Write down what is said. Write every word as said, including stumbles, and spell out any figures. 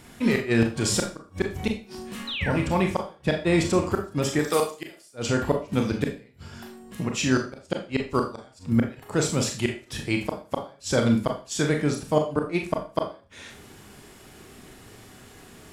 It is December fifteenth, twenty twenty-five. ten days till Christmas. Get those gifts. That's our question of the day. What's your best idea for a last minute Christmas gift? eight five five, seven five. Civic is the phone number. eight five five,